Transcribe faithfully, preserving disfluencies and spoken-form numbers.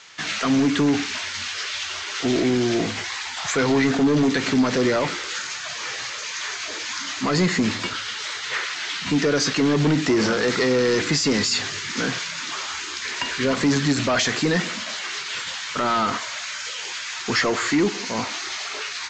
Tá muito... O, o, o ferrugem comeu muito aqui o material. Mas enfim. O que interessa aqui não é boniteza, é, é eficiência, né? Já fiz o desbaste aqui, né? Pra puxar o fio, ó.